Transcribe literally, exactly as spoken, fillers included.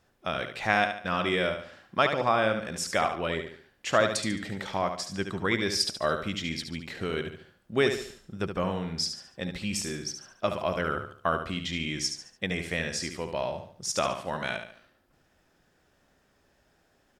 uh, Kat, Nadia, Michael Hyam, and Scott White tried to concoct the greatest R P Gs we could with the bones and pieces of other R P Gs in a fantasy football style format.